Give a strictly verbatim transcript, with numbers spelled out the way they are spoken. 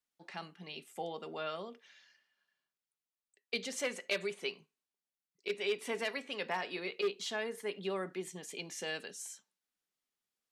company for the world. It just says everything. It, it says everything about you. It, it shows that you're a business in service.